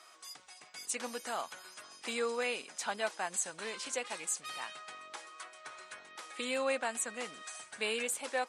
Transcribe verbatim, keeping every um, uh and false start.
지금부터 브이오에이 저녁 방송을 시작하겠습니다. 브이오에이 방송은 매일 새벽